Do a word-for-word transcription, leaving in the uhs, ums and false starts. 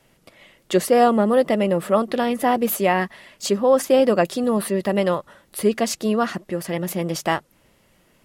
女性を守るためのフロントラインサービスや司法制度が機能するための追加資金は発表されませんでした。